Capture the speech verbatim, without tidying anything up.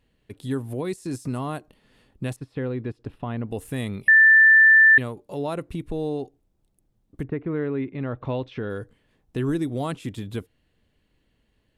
Like, your voice is not necessarily this definable thing. You know, a lot of people, particularly in our culture, they really want you to def-